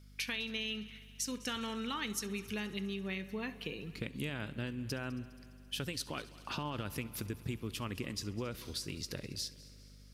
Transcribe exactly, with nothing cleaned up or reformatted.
training. It's all done online, so we've learnt a new way of working. Okay, yeah, and um, which I think is quite hard, I think, for the people trying to get into the workforce these days.